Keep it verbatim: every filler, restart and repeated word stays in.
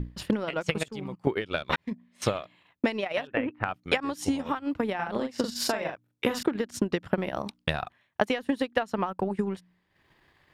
finde ud af at logge på Zoom. Jeg tænker, de må kunne et eller andet. Så men ja, jeg, jeg, jeg må sige hånden på hjertet, ikke? Så, så jeg, jeg er sgu lidt sådan deprimeret. Ja. Altså, jeg synes ikke, der er så meget god jule.